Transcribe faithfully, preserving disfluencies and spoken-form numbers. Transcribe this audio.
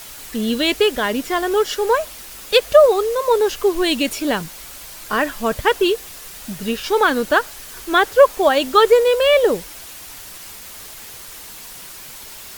ফ্রিওয়েতে গাড়ি চালানোর সময় একটু অন্যমনস্ক হয়ে গেছিলাম, আর হঠাৎই দৃশ্যমানতা মাত্র কয়েক গজে নেমে এলো।